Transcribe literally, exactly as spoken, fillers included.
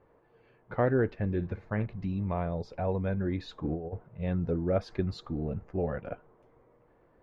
Carter attended the Frank D. Miles Elementary School and the Ruskin School in Florida.